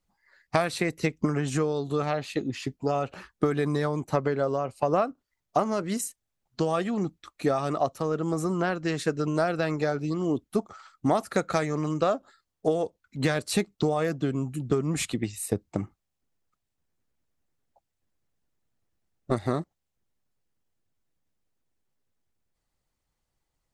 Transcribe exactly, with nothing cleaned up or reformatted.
Her şey teknoloji oldu, her şey ışıklar, böyle neon tabelalar falan. Ama biz doğayı unuttuk ya. Hani atalarımızın nerede yaşadığını, nereden geldiğini unuttuk. Matka Kanyonu'nda o gerçek doğaya döndü, dönmüş gibi hissettim. Hı hı.